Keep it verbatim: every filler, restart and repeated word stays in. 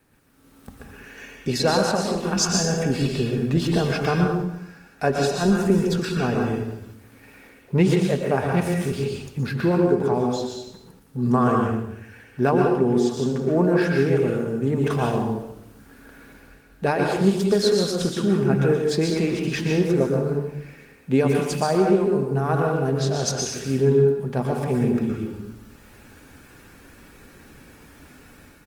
Ich saß auf dem Ast einer Fichte, dicht am Stamm, als es anfing zu schneien. Nicht etwa heftig im Sturmgebraus, nein, lautlos und ohne Schwere wie im Traum. Da ich nichts Besseres zu tun hatte, zählte ich die Schneeflocken, die auf die Zweige und Nadeln meines Astes fielen und darauf hängen blieben.